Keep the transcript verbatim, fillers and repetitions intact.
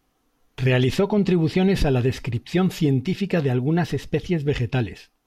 Realizó contribuciones a la descripción científica de algunas especies vegetales.